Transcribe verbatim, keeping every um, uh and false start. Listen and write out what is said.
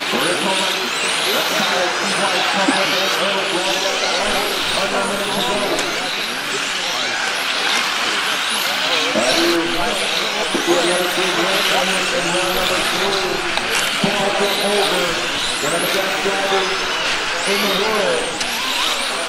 in the world.